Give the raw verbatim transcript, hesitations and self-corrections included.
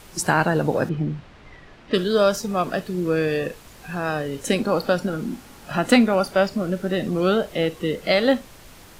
starter, eller hvor er vi henne? Det lyder også som om, at du øh, har tænkt over spørgsmålene, har tænkt over spørgsmålene på den måde, at øh, alle